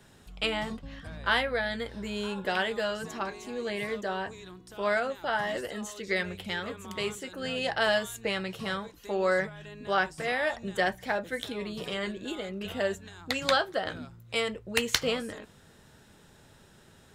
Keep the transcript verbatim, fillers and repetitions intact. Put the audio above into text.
And I run the gotta go talk to you later dot four oh five Instagram account. It's basically a spam account for Black Bear, Death Cab for Cutie, and Eden because we love them and we stan them.